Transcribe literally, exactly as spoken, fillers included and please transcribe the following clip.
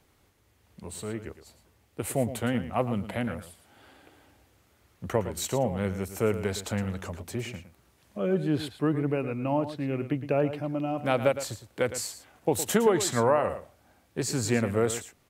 The Seagulls. The form team, other than Penrith, and probably Storm, they're the third best team in the competition. I heard you spruiking about the Knights and you've got a big day coming up. No, that's, that's well, it's two weeks in a row. This is the anniversary.